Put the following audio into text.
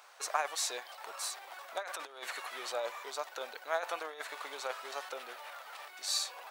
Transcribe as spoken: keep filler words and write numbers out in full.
Ah, é você. Putz. Não era Thunder Wave que eu queria usar. Eu queria usar Thunder. Não era Thunder Wave que eu queria usar. Eu queria usar Thunder. Isso.